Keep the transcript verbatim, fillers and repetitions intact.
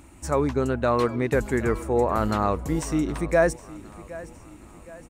That's how we're gonna download MetaTrader four on our P C. If you guys